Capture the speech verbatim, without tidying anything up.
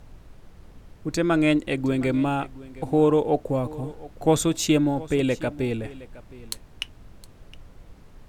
Ute mang'eny e gwenge ma horo okwako koso chiemo pile ka pile.